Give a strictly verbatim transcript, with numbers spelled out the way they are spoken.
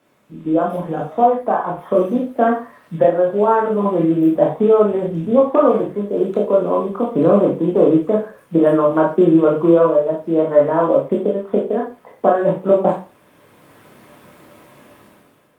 digamos, la falta absoluta de resguardo, de limitaciones, no solo desde el punto de vista económico, sino desde el punto de vista de la normativa, el cuidado de la tierra, el agua, etcétera, etcétera, para la explotación